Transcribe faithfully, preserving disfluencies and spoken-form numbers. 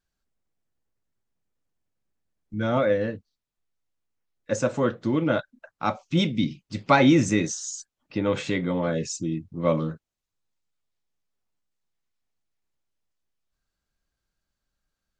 Não, é. Essa fortuna, a P I B de países que não chegam a esse valor.